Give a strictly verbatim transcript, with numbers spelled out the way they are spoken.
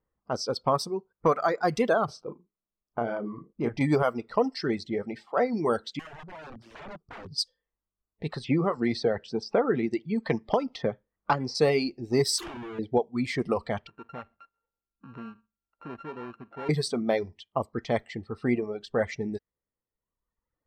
as as possible. But I, I did ask them, um, you know, do you have any countries? Do you have any frameworks? Do you have any examples? Because you have researched this thoroughly that you can point to and say this is what we should look at to protect the, the greatest amount of protection for freedom of expression in this.